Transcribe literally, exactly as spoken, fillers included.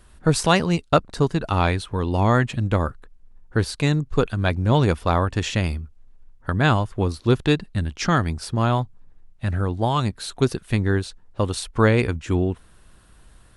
Her slightly up-tilted eyes were large and dark. Her skin put a magnolia flower to shame. Her mouth was lifted in a charming smile, and her long, exquisite fingers held a spray of jeweled